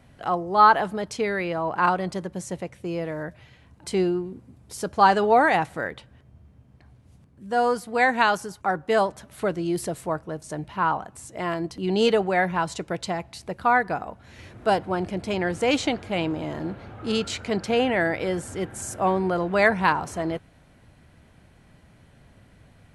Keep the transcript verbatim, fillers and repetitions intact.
a lot of material out into the Pacific Theater to supply the war effort. Those warehouses are built for the use of forklifts and pallets, and you need a warehouse to protect the cargo. But when containerization came in, each container is its own little warehouse, and it